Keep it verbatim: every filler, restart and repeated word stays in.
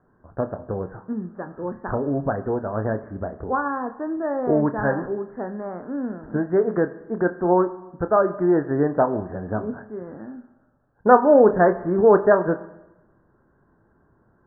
它涨多少？嗯，涨多少？从五百多涨到现在七百多。哇，真的耶，五成，五成呢，嗯，直接一个一个多不到一个月时间涨五成上来。是。那木材期货这样子